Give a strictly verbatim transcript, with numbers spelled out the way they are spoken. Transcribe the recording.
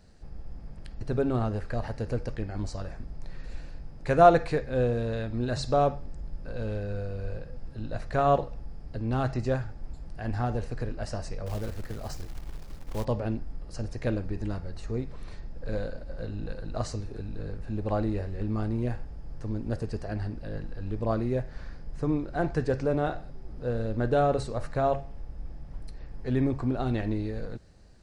يتبنون هذه الأفكار حتى تلتقي مع مصالحهم. كذلك من الأسباب الأفكار الناتجة عن هذا الفكر الأساسي أو هذا الفكر الأصلي. وطبعا سنتكلم بإذن الله بعد شوي. الأصل في الليبرالية العلمانية، ثم نتجت عنها الليبرالية، ثم أنتجت لنا مدارس وأفكار اللي منكم الآن يعني